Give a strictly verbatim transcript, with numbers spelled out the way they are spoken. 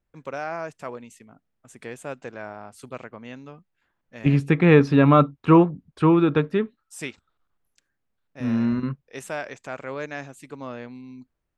temporada está buenísima, así que esa te la súper recomiendo. Eh, Dijiste que se llama True, True Detective. sí, eh, Mm, esa está re buena, es así como de un